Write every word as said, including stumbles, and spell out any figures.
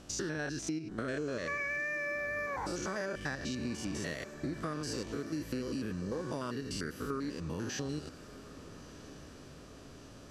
是啊，是没嘞。Society at E D C A becomes a feel even more bonded to furry emotion.